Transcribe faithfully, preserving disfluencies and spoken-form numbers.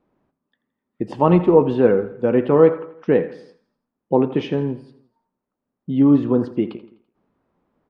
It's funny to observe the rhetoric tricks politicians use when speaking.